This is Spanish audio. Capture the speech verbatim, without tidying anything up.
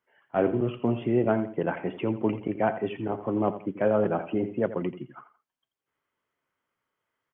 Algunos consideran que la gestión política es una forma aplicada de la ciencia política.